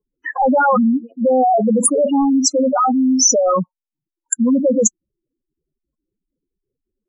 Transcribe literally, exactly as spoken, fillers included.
about the, the decisions for this album, so I'm going to take this